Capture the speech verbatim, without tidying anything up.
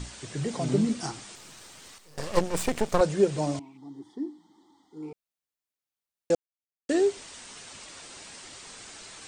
le public en mmh. deux mille un. Elle ne fait que traduire dans, dans les faits.